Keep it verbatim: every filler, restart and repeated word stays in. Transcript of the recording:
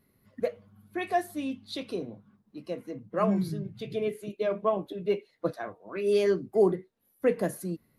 The fricassee chicken, you can say brown mm. soup chicken, you see they're brown today, but a real good fricassee